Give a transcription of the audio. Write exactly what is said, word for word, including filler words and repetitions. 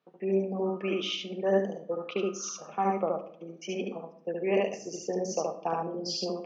Rabinovich Miller advocates high probability of the real existence of Diamond Snow